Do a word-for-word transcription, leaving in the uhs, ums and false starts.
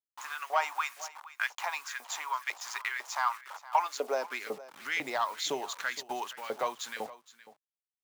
an away win at Kennington, two one victors at Erith Town. Hollands and Blair beat a really out of sorts K Sports by a goal to nil.